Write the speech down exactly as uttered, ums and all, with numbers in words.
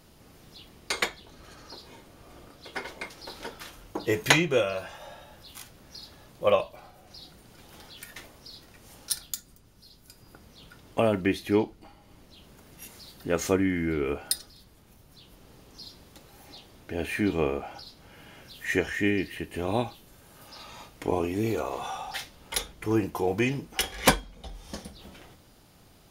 Et puis, ben, voilà. Voilà le bestiau. Il a fallu, euh, bien sûr, euh, chercher, et cetera, pour arriver à trouver une combine.